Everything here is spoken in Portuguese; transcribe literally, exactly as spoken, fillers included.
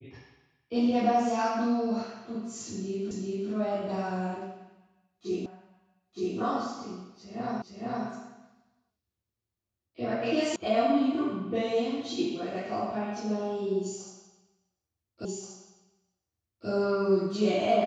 Ele é baseado putz, o livro o livro é da Jane Jane Austen? Será? Será? Eu é que, assim, é um livro bem antigo, é daquela parte mais hã, de